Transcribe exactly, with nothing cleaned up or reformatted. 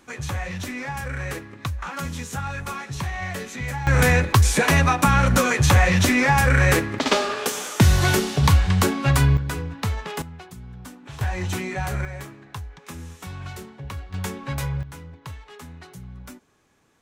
C G R, a noi ci salva C G R, se ne va Pardo e C G R. C G R.